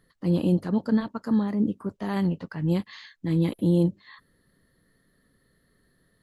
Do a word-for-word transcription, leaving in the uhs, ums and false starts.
Tanyain kamu kenapa kemarin ikutan gitu kan ya. Nanyain